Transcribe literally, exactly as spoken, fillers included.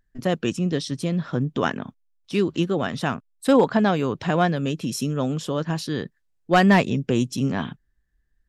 在北京的时间很短哦，只有一个晚上，所以我看到有台湾的媒体形容说他是 one night in 北京啊。